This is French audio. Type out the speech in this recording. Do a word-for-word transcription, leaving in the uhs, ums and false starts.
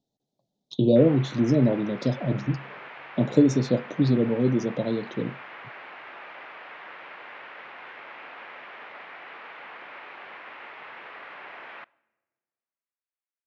Il a alors utilisé un ordinateur Adi, un prédécesseur plus élaboré des appareils actuels.